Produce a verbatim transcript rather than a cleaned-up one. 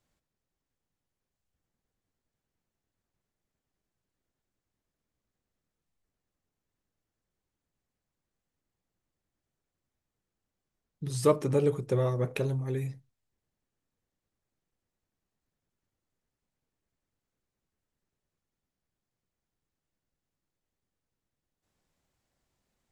بالظبط، ده اللي كنت بقى بتكلم عليه.